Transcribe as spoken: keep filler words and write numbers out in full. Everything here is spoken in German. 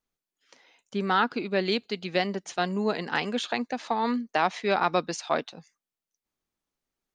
Die Marke überlebte die Wende zwar nur in eingeschränkter Form, dafür aber bis heute.